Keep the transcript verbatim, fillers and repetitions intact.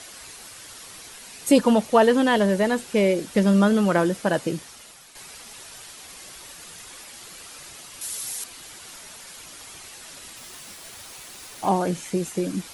Sí, como cuál es una de las escenas que, que son más memorables para ti. Ay, sí, sí.